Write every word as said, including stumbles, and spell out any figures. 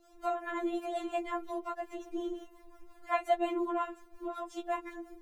ก็นานีเล่นเล่นทำตัวปกติดีใครจะเป็นหัวเราะมองคิดแบบนั้น